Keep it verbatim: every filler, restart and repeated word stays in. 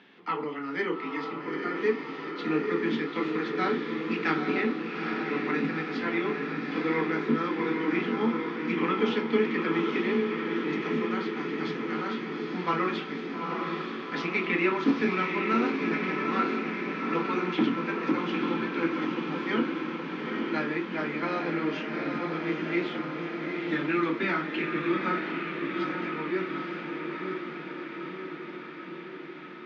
agroganadero, que ya es importante, sino el propio sector forestal y también nos parece necesario todo lo relacionado con el turismo y con otros sectores que también tienen en estas zonas asentadas un valor especial. Así que queríamos hacer una jornada en la que además no podemos esconder que estamos en un momento de transformación. La, de, la llegada de los fondos de Innovation de la Unión Europea que pilotan